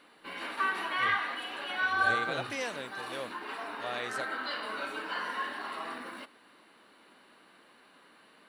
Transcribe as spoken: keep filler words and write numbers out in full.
Aí vale a pena, entendeu? Mas a...